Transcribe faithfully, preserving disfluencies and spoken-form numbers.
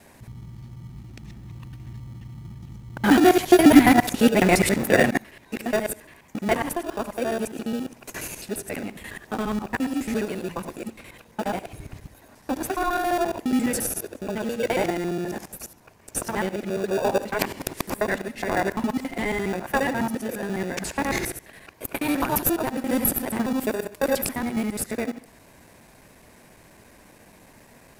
I'm actually going to have to keep answering them because that's the coffee I used to eat. Just kidding. Um, I'm usually getting coffee. Okay. So, you just want to eat it and decide to do it all the time for sure and further analysis and their extracts. And also, this is the for the first time in your script.